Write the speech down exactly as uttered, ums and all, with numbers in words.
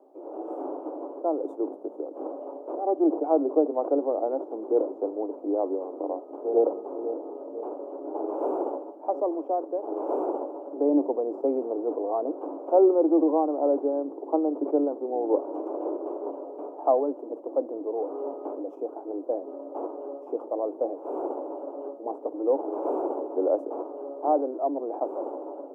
كان الأسلوب استفزاز. يا رجل الاتحاد الكويتي ما كلفوا على نفسهم درع يسلمونك إياه بيوم المباراة. درع. حصل مشادة بينك وبين السيد مرزوق الغانم. خل مرزوق الغانم على جنب وخلنا نتكلم في موضوع. حاولت انك تقدم دروع الى الشيخ احمد الفهد، الشيخ طلال الفهد، وما استقبلوك للاسف. هذا الامر اللي حصل.